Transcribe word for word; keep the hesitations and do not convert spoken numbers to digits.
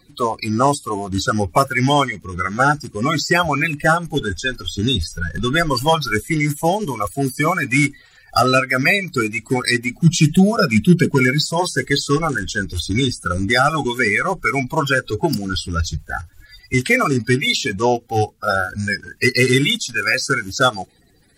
il nostro, diciamo, patrimonio programmatico, noi siamo nel campo del centro-sinistra e dobbiamo svolgere fino in fondo una funzione di allargamento e di, e di cucitura di tutte quelle risorse che sono nel centro-sinistra, un dialogo vero per un progetto comune sulla città, il che non impedisce dopo, eh, e, e lì ci deve essere, diciamo,